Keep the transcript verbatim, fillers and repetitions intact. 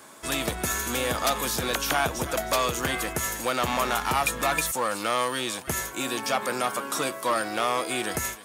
Leaving me and uncles in the trap with the bows reeking. When I'm on the ops block, it's for a known reason. Either dropping off a click or a known eater.